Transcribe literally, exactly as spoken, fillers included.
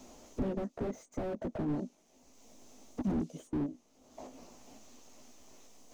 停学しちゃうとかもあるんですね。